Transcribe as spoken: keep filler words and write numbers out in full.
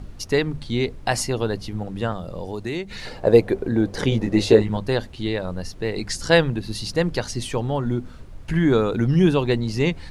Système qui est assez relativement bien rodé, avec le tri des déchets alimentaires qui est un aspect extrême de ce système, car c'est sûrement le plus, euh, le mieux organisé